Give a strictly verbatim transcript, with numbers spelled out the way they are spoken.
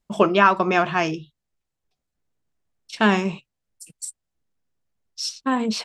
ขนยาวกว่าแมวไทยใช่ใช่